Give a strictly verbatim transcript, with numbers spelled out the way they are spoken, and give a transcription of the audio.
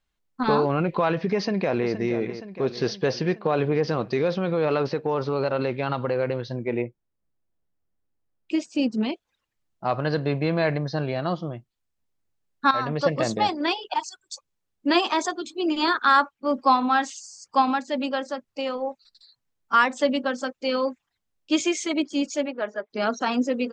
तो हाँ। उन्होंने क्वालिफिकेशन क्या ली थी? कुछ स्पेसिफिक क्वालिफिकेशन होती है क्या उसमें? कोई अलग से कोर्स वगैरह लेके आना पड़ेगा एडमिशन के लिए? किस चीज में? आपने जब बीबीए में एडमिशन लिया ना उसमें, हाँ तो एडमिशन टाइम पे। उसमें नहीं ऐसा कुछ, नहीं ऐसा कुछ भी नहीं है। आप कॉमर्स कॉमर्स से भी कर सकते हो, आर्ट से भी कर सकते हो, किसी से भी चीज से भी कर सकते हो, आप साइंस से भी